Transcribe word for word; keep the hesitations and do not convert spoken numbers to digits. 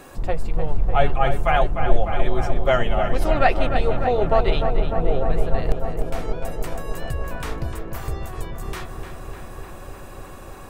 Toasty, toasty. I, I felt warm. It was very nice. It's all about keeping your core body warm, isn't it?